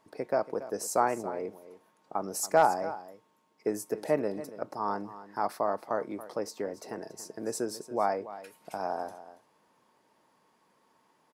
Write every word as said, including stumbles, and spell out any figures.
pick up with this sine wave on the sky is dependent upon how far apart you've placed your antennas. And this is why uh,